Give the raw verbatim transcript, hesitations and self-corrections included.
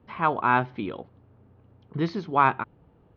how I feel. This is why I